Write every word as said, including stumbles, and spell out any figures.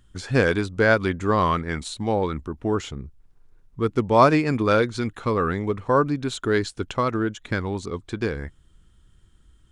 His head is badly drawn and small in proportion, but the body and legs and coloring would hardly disgrace the Totteridge kennels of today.